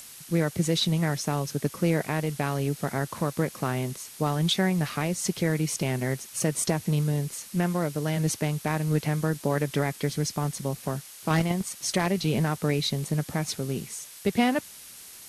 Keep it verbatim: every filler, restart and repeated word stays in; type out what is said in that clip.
We are positioning ourselves with a clear added value for our corporate clients while ensuring the highest security standards, said Stephanie Muntz, member of the Landesbank Baden-Württemberg Board of Directors responsible for finance, strategy and operations in a press release. B P A N